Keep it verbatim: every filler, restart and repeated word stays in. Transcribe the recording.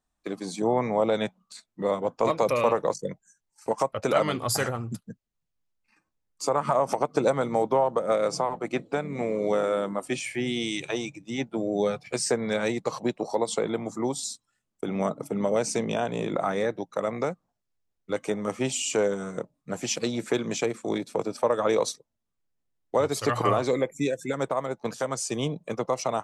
تلفزيون ولا نت، بطلت انت اتفرج اصلا، فقدت خدتها من الامل. قصيرها انت. بصراحة اه فقدت الامل، الموضوع بقى صعب جدا ومفيش فيه اي جديد، وتحس ان اي تخبيط وخلاص هيلموا فلوس في المو... في المواسم، يعني الاعياد والكلام ده. لكن مفيش آه، مفيش اي فيلم شايفه يتف- تتفرج عليه اصلا ولا تفتكره. انا عايز وبصراحة اقول لك في افلام اتعملت من خمس سنين انت ما بتعرفش عنها